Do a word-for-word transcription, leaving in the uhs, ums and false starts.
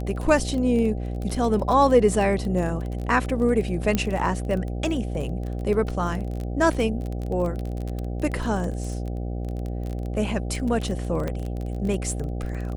They question you, you tell them all they desire to know, and afterward, if you venture to ask them anything, they reply, nothing, or because. They have too much authority. It makes them proud.